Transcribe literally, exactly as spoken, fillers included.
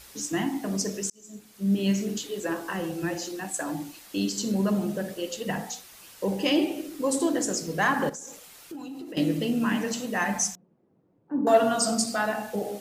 né? Então, você precisa mesmo utilizar a imaginação e estimula muito a criatividade. Ok? Gostou dessas rodadas? Muito bem, eu tenho mais atividades. Agora nós vamos para o